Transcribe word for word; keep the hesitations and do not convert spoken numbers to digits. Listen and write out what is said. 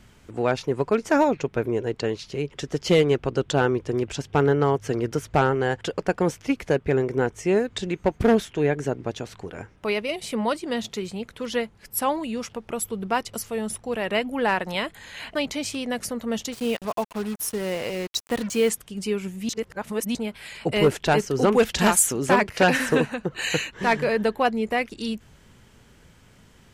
Właśnie w okolicach oczu pewnie najczęściej. Czy te cienie pod oczami, te nieprzespane noce, niedospane, czy o taką stricte pielęgnację, czyli po prostu jak zadbać o skórę. Pojawiają się młodzi mężczyźni, którzy chcą już po prostu dbać o swoją skórę regularnie. Najczęściej jednak są to mężczyźni w okolicy czterdziestki, gdzie już widać upływ czasu, ząb upływ czasu, ząb tak. czasu. Tak, dokładnie tak i